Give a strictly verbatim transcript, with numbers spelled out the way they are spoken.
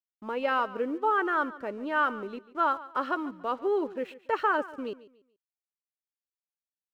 मया वृण्वानां कन्यां मिलित्वा अहं बहु हृष्टः अस्मि।